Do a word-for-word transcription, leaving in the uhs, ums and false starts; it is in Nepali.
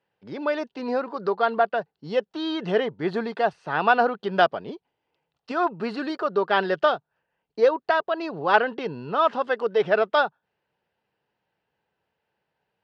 कि मैले तिनीहरूको दोकानबाट यति धेरै बिजुलीका सामानहरू किन्दा पनि त्यो बिजुलीको दोकानले त एउटा पनि वारन्टी नथपेको देखेर त